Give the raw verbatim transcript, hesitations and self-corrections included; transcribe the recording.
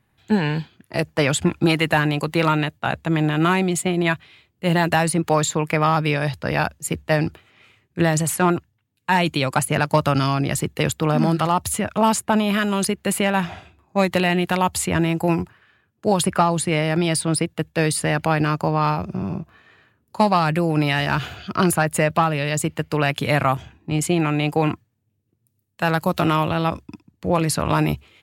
Mm. Että jos mietitään niin kuin tilannetta, että mennään naimisiin ja tehdään täysin poissulkeva avioehto ja sitten yleensä se on äiti, joka siellä kotona on ja sitten jos tulee monta lapsia, lasta, niin hän on sitten siellä, hoitelee niitä lapsia niin kuin vuosikausia ja mies on sitten töissä ja painaa kovaa, kovaa duunia ja ansaitsee paljon ja sitten tuleekin ero. Niin siinä on niin kuin tällä kotona olleella puolisolla, niin